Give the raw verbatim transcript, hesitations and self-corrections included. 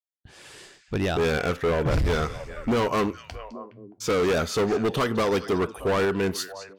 But yeah. Yeah, after all that, yeah. No, um, so yeah, so we'll talk about like the requirements